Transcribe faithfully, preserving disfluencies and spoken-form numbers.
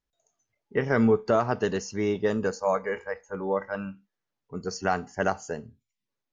Ihre Mutter hatte deswegen das Sorgerecht verloren und das Land verlassen.